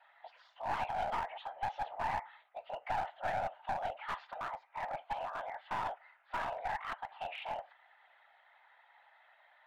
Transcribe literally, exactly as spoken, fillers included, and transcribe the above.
slightly larger. So this is where you can go through, fully customize everything on your phone from your application.